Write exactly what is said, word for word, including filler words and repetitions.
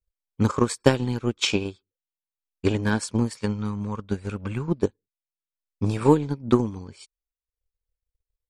на хрустальный ручей или на осмысленную морду верблюда, невольно думалось: